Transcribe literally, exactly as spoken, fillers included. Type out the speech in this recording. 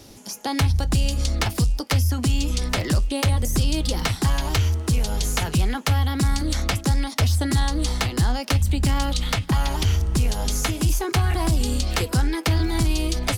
Esta no es pa' ti, la foto que subí te lo quería decir ya. Adiós, está bien o para mal, esta no es personal, no hay nada que explicar. Adiós, si dicen por ahí que con aquel me vi, es